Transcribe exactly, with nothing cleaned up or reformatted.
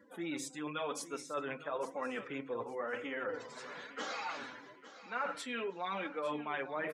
feast, you'll know it's the Southern California people who are here. Not too long ago, my wife